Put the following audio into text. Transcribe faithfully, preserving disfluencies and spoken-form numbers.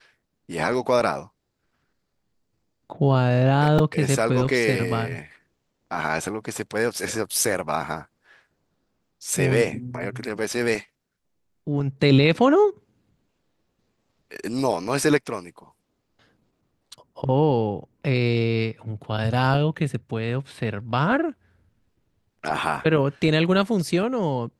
y es algo cuadrado. Cuadrado que se Es puede algo observar. que, ajá, es algo que se puede, obs- se observa, ajá. Se ve, mayor Un, cantidad de veces se ve. un teléfono. Eh, No, no es electrónico. O eh, un cuadrado que se puede observar. Ajá. Pero ¿tiene alguna función o...?